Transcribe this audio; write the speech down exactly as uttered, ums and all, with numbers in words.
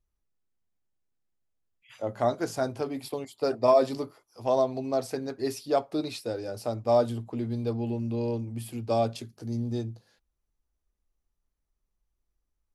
Ya kanka sen tabii ki sonuçta dağcılık falan bunlar senin hep eski yaptığın işler yani. Sen dağcılık kulübünde bulundun, bir sürü dağa çıktın, indin.